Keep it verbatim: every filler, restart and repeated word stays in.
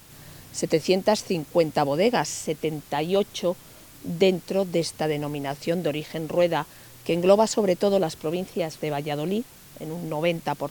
setecientas cincuenta bodegas, setenta y ocho dentro de esta denominación de origen Rueda, que engloba sobre todo las provincias de Valladolid, en un noventa por